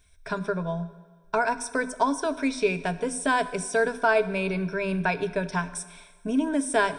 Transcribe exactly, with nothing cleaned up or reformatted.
Comfortable. Our experts also appreciate that this set is certified made in green by Ecotex, meaning the set